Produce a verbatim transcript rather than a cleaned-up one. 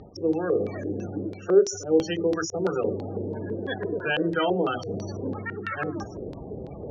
the world. First, I will take over Somerville, then Belmont, and